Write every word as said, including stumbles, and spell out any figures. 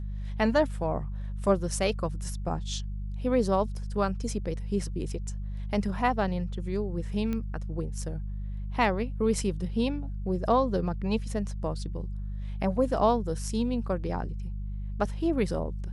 and therefore, for the sake of despatch, he resolved to anticipate his visit, and to have an interview with him at Windsor. Harry received him with all the magnificence possible, and with all the seeming cordiality, but he resolved